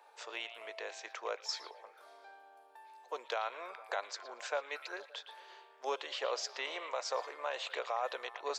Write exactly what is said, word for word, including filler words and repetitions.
Frieden mit der Situation. Und dann, ganz unvermittelt, wurde ich aus dem, was auch immer ich gerade mit Ursula